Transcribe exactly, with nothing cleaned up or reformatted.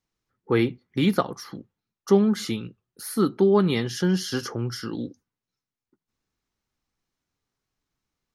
为狸藻属中型似多年生食虫植物。